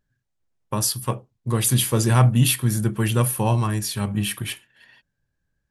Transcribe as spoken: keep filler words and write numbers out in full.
Faço, fa- gosto de fazer rabiscos e depois dar forma a esses rabiscos.